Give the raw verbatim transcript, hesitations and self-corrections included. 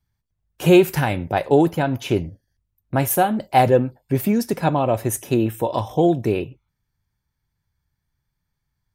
Cave Time by O Thiam Chin. My son, Adam, refused to come out of his cave for a whole day.